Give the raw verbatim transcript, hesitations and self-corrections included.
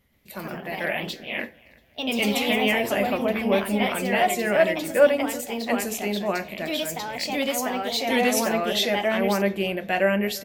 become a better engineer. In ten years, I hope to be working on net zero energy buildings and sustainable architecture engineering. Through this fellowship, I want to gain a better understanding